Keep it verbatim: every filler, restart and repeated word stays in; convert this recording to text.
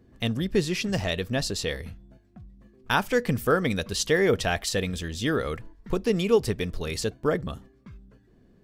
and reposition the head if necessary. After confirming that the stereotax settings are zeroed, put the needle tip in place at bregma.